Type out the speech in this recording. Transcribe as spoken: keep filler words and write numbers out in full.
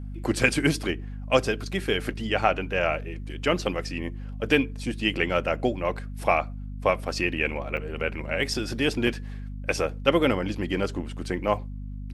kunne tage til Østrig og tage på skiferie, fordi jeg har den der øh, Johnson-vaccine, og den synes de ikke længere, der er god nok fra, fra, fra sjette januar, eller hvad det nu er, ikke? Så, så det er sådan lidt, altså, der begynder man ligesom igen at skulle, skulle tænke, nå,